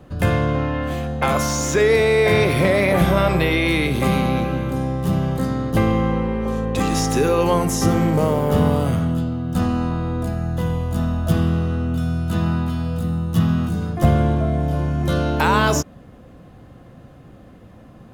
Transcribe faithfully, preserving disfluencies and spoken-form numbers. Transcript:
I say, hey honey, do you still want some more? I